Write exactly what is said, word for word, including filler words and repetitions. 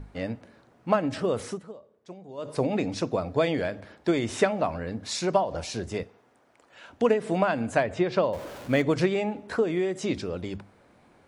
年，曼彻斯特中国总领事馆官员对香港人施暴的事件。布雷弗曼在接受美国之音特约记者李